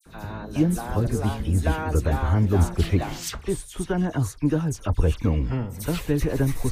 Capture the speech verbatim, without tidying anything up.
Jens freute sich riesig über sein Verhandlungsgeschick bis zu seiner ersten Gehaltsabrechnung. Da stellte er dann